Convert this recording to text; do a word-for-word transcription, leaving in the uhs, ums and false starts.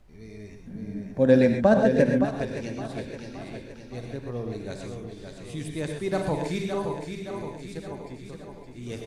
eh, por el empate termina perdiendo, pierde por obligación. Si usted aspira poquito, poquito, poquito, poquito, y